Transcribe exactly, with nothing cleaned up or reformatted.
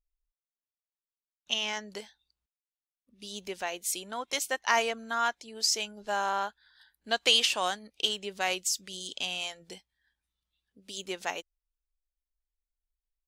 and B divides C. Notice that I am not using the notation A divides B and B divides.